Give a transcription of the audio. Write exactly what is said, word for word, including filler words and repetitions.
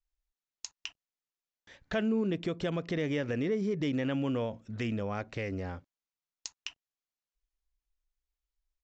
KANU nĩkĩo kĩama kĩrĩa gĩathanire ihinda inene mũno thĩinĩ wa Kenya.